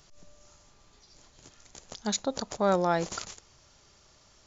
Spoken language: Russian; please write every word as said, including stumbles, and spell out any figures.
а что такое лайк